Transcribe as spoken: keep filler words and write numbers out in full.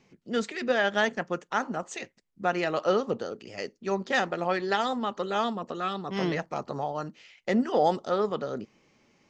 Nu ska vi börja räkna på ett annat sätt vad det gäller överdödlighet. John Campbell har ju larmat och larmat och larmat mm. om detta, att de har en enorm överdödlighet